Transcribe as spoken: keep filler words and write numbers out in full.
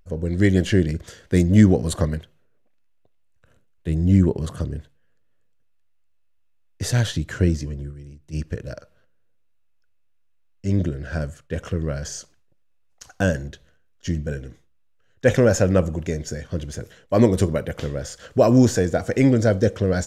But when really and truly, they knew what was coming. They knew what was coming. It's actually crazy when you really deep it that England have Declan Rice and Jude Bellingham. Declan Rice had another good game today, one hundred percent. But I'm not going to talk about Declan Rice. What I will say is that for England to have Declan Rice